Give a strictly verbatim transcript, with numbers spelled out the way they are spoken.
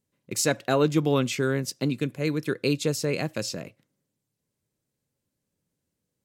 accept eligible insurance, and you can pay with your H S A F S A.